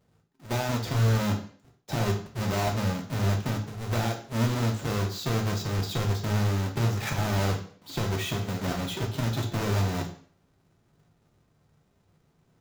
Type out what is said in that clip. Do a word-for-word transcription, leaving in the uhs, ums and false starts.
long-term type involvement. And I think that meaningful service and service learning is how service should be managed. It can't just be a one-way.